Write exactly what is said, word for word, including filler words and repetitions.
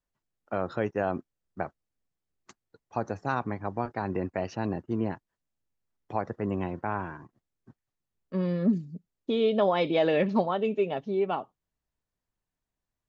เออเคยจะแบบพอจะทราบไหมครับว่าการเรียนแฟชั่นน่ะที่เนี่ยพอจะเป็นยังไงบ้างอืมพี่ no idea เลยเพราะว่าจริงๆอ่ะพี่แบบ